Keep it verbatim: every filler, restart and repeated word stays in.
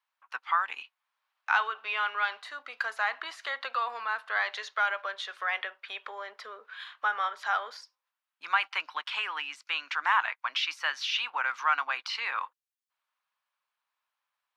the party. I would be on run too because I'd be scared to go home after I just brought a bunch of random people into my mom's house. You might think LaKaylee's being dramatic when she says she would have run away too.